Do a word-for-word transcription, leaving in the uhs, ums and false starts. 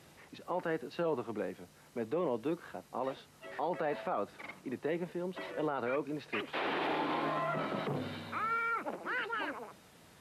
is altijd hetzelfde gebleven. Met Donald Duck gaat alles altijd fout. In de tekenfilms en later ook in de strips.